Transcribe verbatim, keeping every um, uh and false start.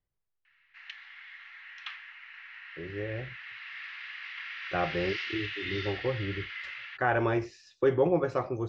Pois é, tá bem, bem concorrido. Cara, mas foi bom conversar com você.